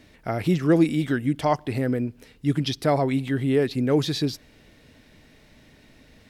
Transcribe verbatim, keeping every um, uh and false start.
Uh, he's really eager. You talk to him and you can just tell how eager he is. He knows this is